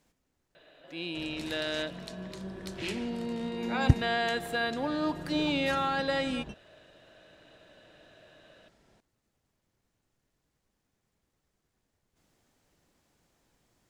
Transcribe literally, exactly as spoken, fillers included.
إنا سنلقي عليك